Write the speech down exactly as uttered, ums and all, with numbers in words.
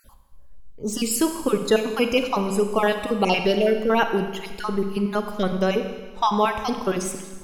যীচুক সূৰ্যৰ সৈতে সংযোগ কৰাটো বাইবেলৰ পৰা উদ্ধৃত বিভিন্ন খণ্ডই সমৰ্থন কৰিছিল।